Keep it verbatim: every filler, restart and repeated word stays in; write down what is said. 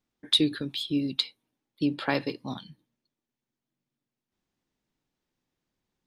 to compute the private one.